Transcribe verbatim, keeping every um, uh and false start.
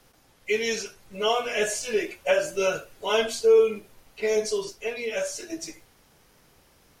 It is non-acidic, as the limestone cancels any acidity.